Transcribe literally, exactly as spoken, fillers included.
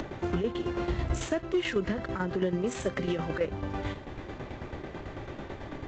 लेके सत्य शोधक आंदोलन में सक्रिय हो गए।